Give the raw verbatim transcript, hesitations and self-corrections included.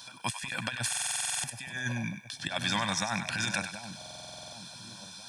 bei der ja, wie soll man das sagen, Präsentation